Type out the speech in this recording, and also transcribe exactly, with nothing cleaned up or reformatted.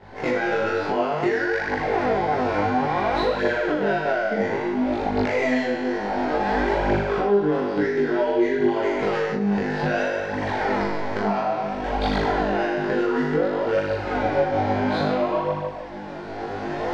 Came out of the slot. Slap the back. And code runs through all weird like it's that. Ah. And a rebuild it. So